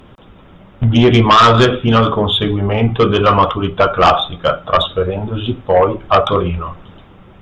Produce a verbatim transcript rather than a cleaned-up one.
Vi rimase fino al conseguimento della maturità classica, trasferendosi poi a Torino.